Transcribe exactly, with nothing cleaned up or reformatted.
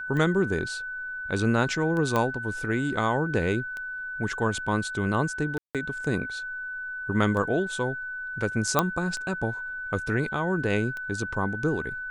Remember this, as a natural result of a three-hour day, which corresponds to an unstable state of things. Remember also that in some past epoch, a three-hour day is a probability.